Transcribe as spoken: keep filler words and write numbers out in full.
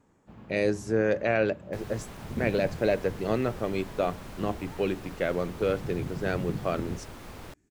ez, el, ezt meg lehet feleltetni annak, ami itt a napi politikában történik az elmúlt harminc